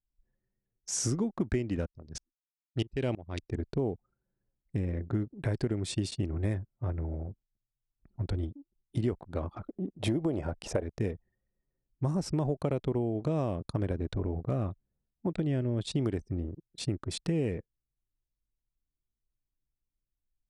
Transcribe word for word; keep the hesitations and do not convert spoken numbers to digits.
すごく便利だったんです。にテラも入ってると、えー、ライトルーム シーシー のね、あのー、本当に威力が十分に発揮されて、まあスマホから撮ろうが、カメラで撮ろうが、本当にあの、シームレスにシンクして、